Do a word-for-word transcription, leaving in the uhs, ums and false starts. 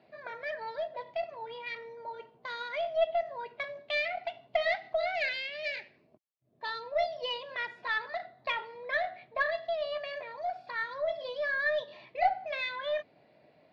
Mà má ngửi được cái mùi hành, mùi tỏi với cái mùi tanh cá chắc chết quá à. Còn quý vị mà sợ mất chồng đó, đối với em em không có sợ quý vị ơi. Lúc nào em